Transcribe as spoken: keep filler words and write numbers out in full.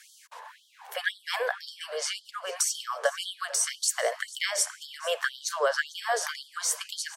Finalment, a la divisió provincial de mil vuit-cents trenta-tres li emet a les dues illes la U S D